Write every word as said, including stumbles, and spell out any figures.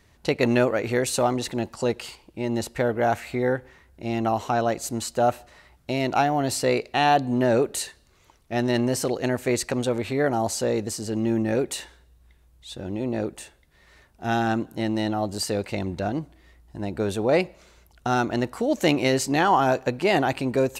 take a note right here. So I'm just going to click in this paragraph here and I'll highlight some stuff. And I want to say add note. And then this little interface comes over here and I'll say this is a new note. So new note. Um, and then I'll just say, okay, I'm done. And that goes away. Um, and the cool thing is now, I, again, I can go through